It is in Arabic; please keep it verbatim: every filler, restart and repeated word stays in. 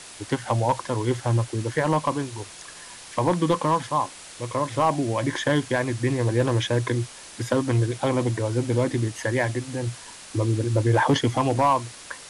وتفهمه اكتر ويفهمك ويبقى في علاقه بينكم. فبرضه ده قرار صعب، ده قرار صعب. واديك شايف يعني الدنيا مليانه مشاكل بسبب ان اغلب الجوازات دلوقتي بقت سريعه جدا، ما بيلاحوش يفهموا بعض.